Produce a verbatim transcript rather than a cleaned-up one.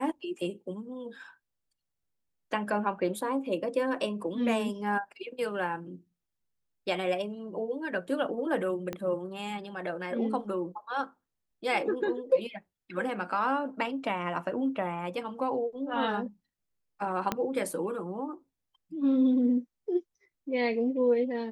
thì thì cũng tăng cân không kiểm soát thì có, chứ em cũng Ừ. đang ờ, kiểu giống như là dạo này là em uống á, đợt trước là uống là đường bình thường nha, nhưng mà đợt này là uống Ừ. không đường không á. Với lại uống uống kiểu như là bữa nay mà có bán trà là phải uống trà chứ không có uống À. ờ, ờ, không có uống trà sữa nữa. Ừ. Nghe cũng vui ha.